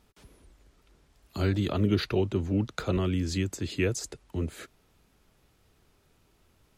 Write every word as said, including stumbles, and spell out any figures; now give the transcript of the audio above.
All die angestaute Wut kanalisiert sich jetzt und